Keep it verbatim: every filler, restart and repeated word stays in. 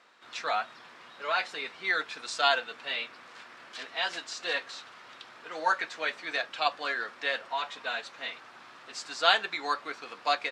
truck, it'll actually adhere to the side of the paint, and as it sticks, it'll work its way through that top layer of dead oxidized paint. It's designed to be worked with with a bucket